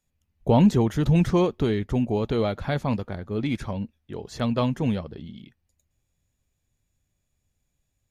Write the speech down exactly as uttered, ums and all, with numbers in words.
广九直通车对中国对外开放的改革历程有相当重要的意义。